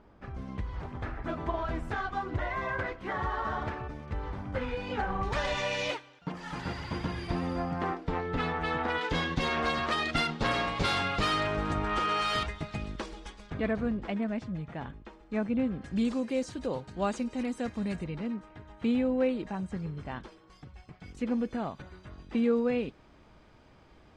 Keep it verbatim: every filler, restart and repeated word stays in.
The Voice of America, V O A. 여러분 안녕하십니까? 여기는 미국의 수도 워싱턴에서 보내드리는 V O A 방송입니다. 지금부터 V O A